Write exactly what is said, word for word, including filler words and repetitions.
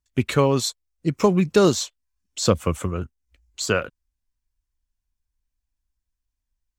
because it probably does suffer from a certain